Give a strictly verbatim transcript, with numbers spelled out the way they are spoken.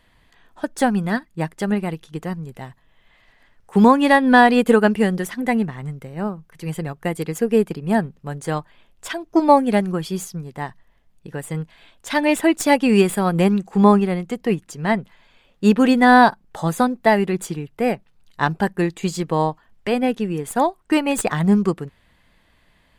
허점이나 약점을 가리키기도 합니다. 구멍이란 말이 들어간 표현도 상당히 많은데요. 그중에서 몇 가지를 소개해드리면 먼저 창구멍이라는 것이 있습니다. 이것은 창을 설치하기 위해서 낸 구멍이라는 뜻도 있지만 이불이나 버선 따위를 지를 때 안팎을 뒤집어 빼내기 위해서 꿰매지 않은 부분,